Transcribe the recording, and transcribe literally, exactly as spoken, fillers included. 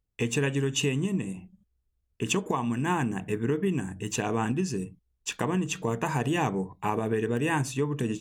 Ekiragiro kyenyene eky'okwa munaana ebiro bina ekyabandize kikaba nikikwata hari abo ababeere bari ahansi y'obutegyeki